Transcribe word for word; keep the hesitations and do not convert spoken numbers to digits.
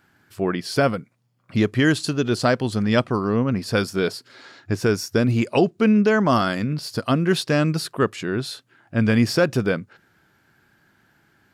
forty-seven. He appears to the disciples in the upper room, and he says this. It says, "Then he opened their minds to understand the Scriptures, and then he said to them."